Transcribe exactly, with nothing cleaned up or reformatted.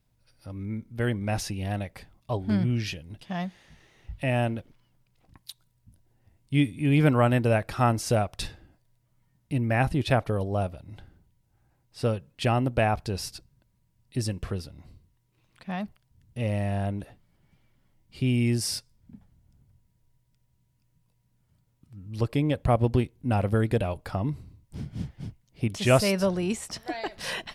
a very messianic allusion. Hmm. Okay. And you you even run into that concept in Matthew chapter eleven. So John the Baptist is in prison. Okay. And he's looking at probably not a very good outcome. He to just say the least. Right.